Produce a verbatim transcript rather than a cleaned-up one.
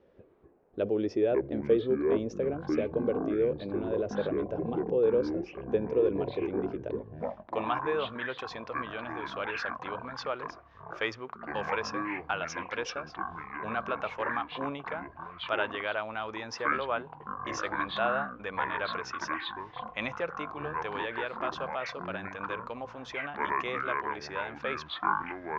La publicidad en Facebook e Instagram se ha convertido en una de las herramientas más poderosas dentro del marketing digital. Con más de dos mil ochocientos millones de usuarios activos mensuales, Facebook ofrece a las empresas una plataforma única para llegar a una audiencia global y segmentada de manera precisa. En este artículo te voy a guiar paso a paso para entender cómo funciona y qué es la publicidad en Facebook.